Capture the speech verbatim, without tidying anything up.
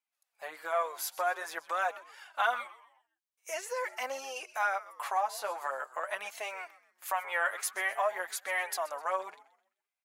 There you go. Spud is your bud. Um, is there any uh, crossover or anything from your experience, all your experience on the road,